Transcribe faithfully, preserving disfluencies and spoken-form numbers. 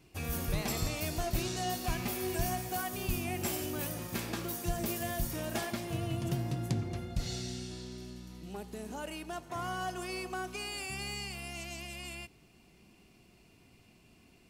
මට හරිම පාළුයි මගේ